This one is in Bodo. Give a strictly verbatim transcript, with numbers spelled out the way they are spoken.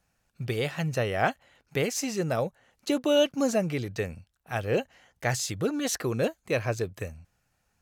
बे हान्जाया बे सिजनआव जोबोद मोजां गेलेदों आरो गासिबो मेचखौनो देरहाजोबदों।